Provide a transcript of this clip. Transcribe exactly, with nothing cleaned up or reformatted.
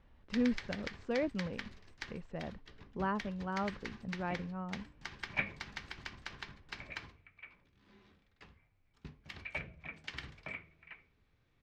"Do so, certainly," they said, laughing loudly and riding on.